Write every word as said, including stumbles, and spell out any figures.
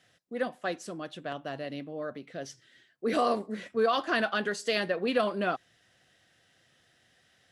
we don't fight so much about that anymore because we all we all kind of understand that we don't know.